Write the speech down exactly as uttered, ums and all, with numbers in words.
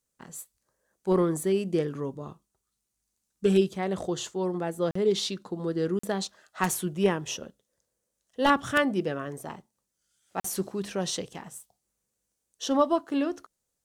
است. برنزه‌ای دلربا. به هیکل خوشفرم و ظاهر شیک و مدروزش حسودیم شد. لبخندی به من زد و سکوت را شکست. شما با کلود